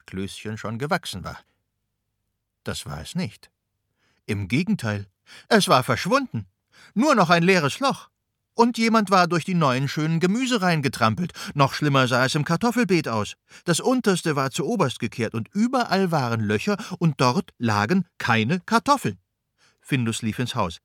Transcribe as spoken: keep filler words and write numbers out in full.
Klößchen schon gewachsen war. Das war es nicht. Im Gegenteil, es war verschwunden. Nur noch ein leeres Loch. Und jemand war durch die neuen schönen Gemüsereihen getrampelt. Noch schlimmer sah es im Kartoffelbeet aus. Das unterste war zu oberst gekehrt und überall waren Löcher und dort lagen keine Kartoffeln. Findus lief ins Haus.